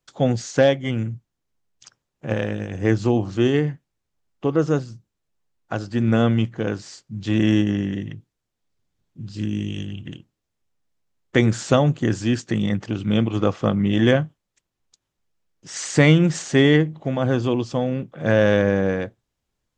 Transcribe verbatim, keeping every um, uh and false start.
conseguem é, resolver todas as, as dinâmicas de, de tensão que existem entre os membros da família sem ser com uma resolução é,